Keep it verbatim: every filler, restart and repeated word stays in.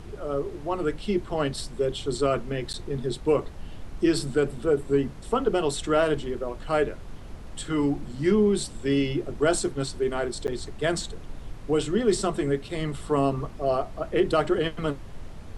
uh, one of the key points that Shahzad makes in his book is that the, the fundamental strategy of al-Qaeda to use the aggressiveness of the United States against it was really something that came from uh, Doctor Ayman